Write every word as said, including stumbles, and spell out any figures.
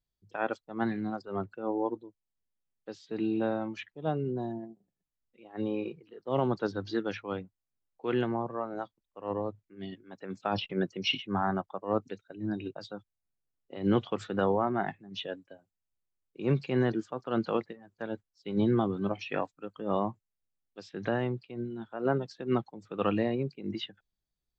أنت عارف كمان إن أنا زملكاوي برضه، بس المشكلة إن يعني الإدارة متذبذبة شوية، كل مرة ناخد قرارات م- ما تنفعش ما تمشيش معانا، قرارات بتخلينا للأسف ندخل في دوامة إحنا مش قدها. يمكن الفترة أنت قلت إن تلات سنين ما بنروحش أفريقيا، أه بس ده يمكن خلانا كسبنا الكونفدرالية، يمكن دي شفافية